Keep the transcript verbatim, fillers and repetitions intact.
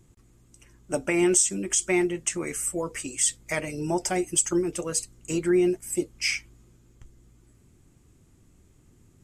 The band soon expanded to a four-piece, adding multi-instrumentalist Adrian Finch.